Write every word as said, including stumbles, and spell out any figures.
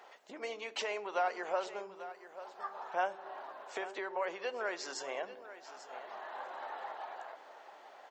You mean you came without your husband? Huh? fifty or more. He didn't raise his hand.